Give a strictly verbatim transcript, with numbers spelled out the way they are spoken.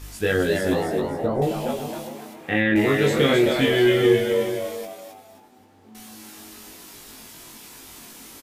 There is a double. And we're just going to